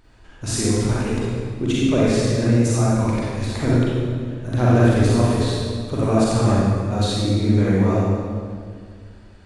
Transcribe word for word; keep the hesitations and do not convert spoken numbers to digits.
A sealed packet, which he placed in an inside pocket of his coat, and had left his office, for the last time, as he knew very well.